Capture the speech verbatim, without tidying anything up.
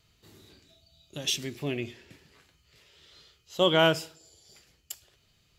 That should be plenty. So guys,